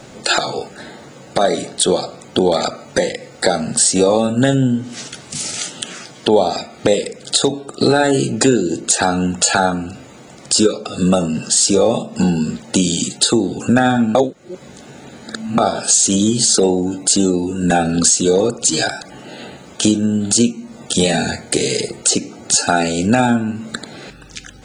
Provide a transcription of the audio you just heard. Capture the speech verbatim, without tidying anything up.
头拜绝大伯共小软，大伯出来个苍苍，借问小毋伫厝人，百时苏州人小食，今日行过七彩人。